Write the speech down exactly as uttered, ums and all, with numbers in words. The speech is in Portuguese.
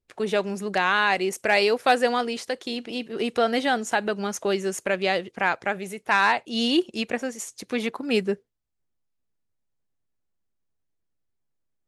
de alguns lugares, para eu fazer uma lista aqui e, e planejando, sabe? Algumas coisas para via... para para visitar e ir para esses tipos de comida.